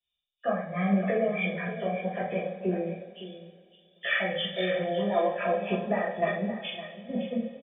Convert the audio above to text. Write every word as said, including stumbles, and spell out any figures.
ก่อนหน้านี้ก็ยังเห็นเขาตัวปกติดี ใครจะไปรู้ล่ะว่าเขาคิดแบบนั้น